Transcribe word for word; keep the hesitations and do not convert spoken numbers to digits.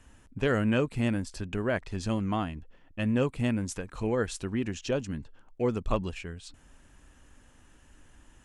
There are no canons to direct his own mind, and no canons that coerce the reader's judgment, or the publisher's.